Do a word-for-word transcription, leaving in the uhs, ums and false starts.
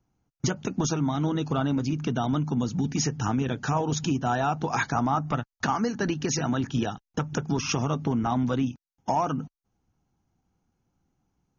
जब तक मुसलमानों ने कुरान मजीद के दामन को मजबूती से थामे रखा और उसकी हिदायत और अहकामात पर कामिल तरीके से अमल किया, तब तक वो शोहरत और नामवरी और